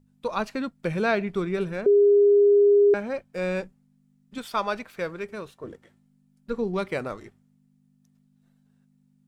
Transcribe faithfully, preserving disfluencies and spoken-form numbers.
तो आज का जो पहला एडिटोरियल है है जो सामाजिक फैब्रिक है उसको लेके। देखो हुआ क्या ना, अभी